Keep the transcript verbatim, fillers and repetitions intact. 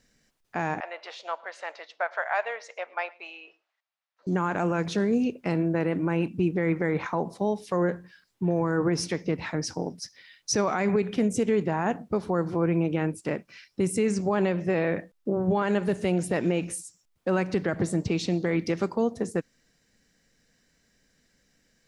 uh, an additional percentage, but for others, it might be not a luxury, and that it might be very, very helpful for more restricted households. So I would consider that before voting against it. This is one of the one of the things that makes elected representation very difficult, is that